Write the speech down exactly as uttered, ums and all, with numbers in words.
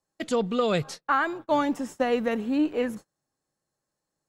it or blow it. I'm going to say that he is